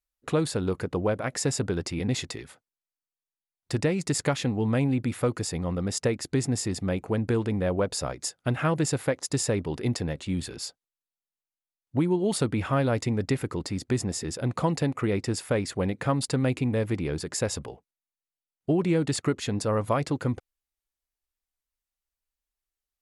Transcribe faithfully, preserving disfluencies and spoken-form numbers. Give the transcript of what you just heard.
Closer look at the Web Accessibility Initiative. Today's discussion will mainly be focusing on the mistakes businesses make when building their websites, and how this affects disabled internet users. We will also be highlighting the difficulties businesses and content creators face when it comes to making their videos accessible. Audio descriptions are a vital component.